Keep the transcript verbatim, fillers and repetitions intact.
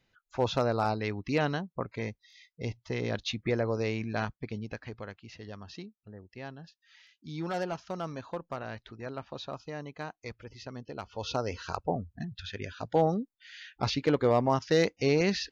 fosa de la Aleutiana, porque este archipiélago de islas pequeñitas que hay por aquí se llama así, Aleutianas. Y una de las zonas mejor para estudiar la fosa oceánica es precisamente la fosa de Japón, ¿eh? Esto sería Japón. Así que lo que vamos a hacer es